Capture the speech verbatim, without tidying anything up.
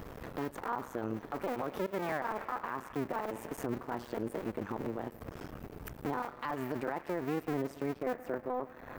That's awesome. Okay, well, keeping here, I'll ask you guys some questions that you can help me with. Now, as the Director of Youth Ministry here at Circle,